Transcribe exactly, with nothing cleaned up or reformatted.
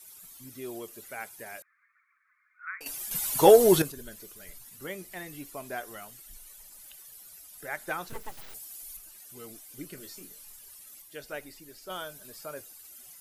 you deal with the fact that light goes into the mental plane, brings energy from that realm back down to the physical, where we can receive it. Just like you see the sun, and the sun is